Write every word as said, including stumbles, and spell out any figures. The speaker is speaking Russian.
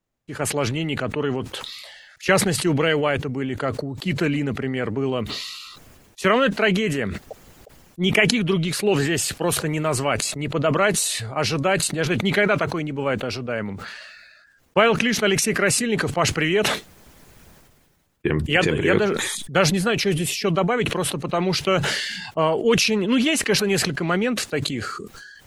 таких осложнений, которые вот, в частности, у Брая Уайта были, как у Кита Ли, например, было. Все равно это трагедия. Никаких других слов здесь просто не назвать, не подобрать, ожидать, не ожидать. Никогда такое не бывает ожидаемым. Павел Клишин, Алексей Красильников. Паш, привет. Всем, я всем я даже, даже не знаю, что здесь еще добавить, просто потому что э, очень... Ну, есть, конечно, несколько моментов таких.